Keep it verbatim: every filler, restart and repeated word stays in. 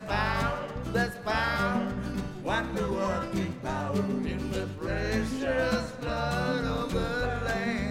Found, that's found, wonder what we found in the precious blood of the Lamb.